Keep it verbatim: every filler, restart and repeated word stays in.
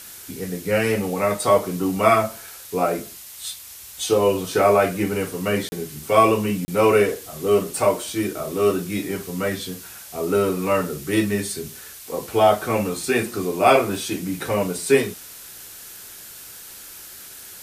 in the game. And when I talk and do my like shows and shit, I like giving information. If you follow me, you know that. I love to talk shit. I love to get information. I love to learn the business and apply common sense, because a lot of this shit be common sense.